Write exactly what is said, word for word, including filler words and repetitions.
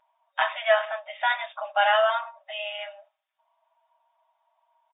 hace ya bastantes años comparaban eh,